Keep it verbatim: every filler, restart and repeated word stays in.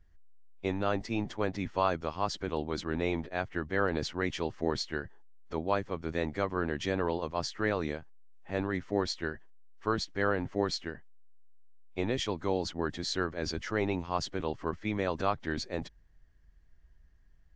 In nineteen twenty-five the hospital was renamed after Baroness Rachel Forster, the wife of the then Governor-General of Australia, Henry Forster, first Baron Forster. Initial goals were to serve as a training hospital for female doctors and